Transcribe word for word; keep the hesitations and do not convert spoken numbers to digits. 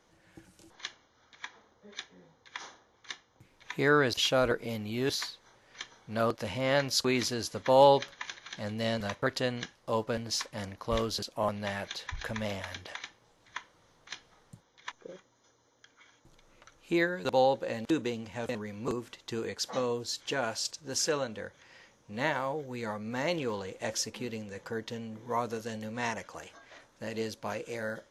Here is shutter in use. Note the hand squeezes the bulb and then the curtain opens and closes on that command. Here the bulb and tubing have been removed to expose just the cylinder. Now we are manually executing the curtain rather than pneumatically, that is by air